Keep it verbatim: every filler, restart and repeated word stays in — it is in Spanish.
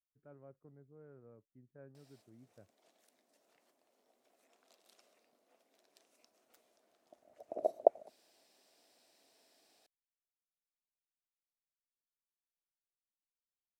¿Qué tal vas con eso de los quince años de tu hija?